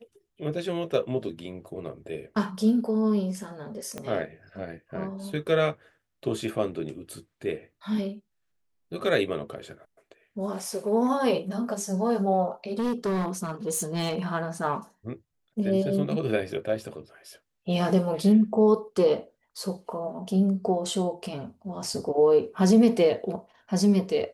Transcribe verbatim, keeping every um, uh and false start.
私はまた元銀行なんで、あ、銀行員さんなんですね。はい、はい、はい。そあー、れから投資ファンドに移って、はい。それから今の会社なんで。わあ、すごい。なんかすごいもうエリートさんですね、井原さん。んえ全然そんなこー、とないですよ。大したことないですよ。いや、でも銀行って、そっか、銀行証券はすごい。初めて、お、初めて